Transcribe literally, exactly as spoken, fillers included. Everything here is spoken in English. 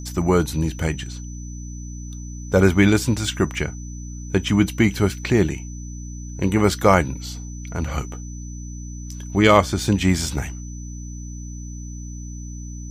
to the words on these pages. That as we listen to Scripture, that you would speak to us clearly and give us guidance and hope. We ask this in Jesus' name.